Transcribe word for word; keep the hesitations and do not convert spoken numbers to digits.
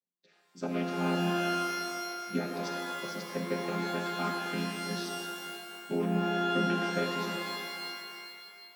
gesammelt haben. Ja, dass, dass das Template gar nicht mehr tragfähig ist und irgendwie fertig ist.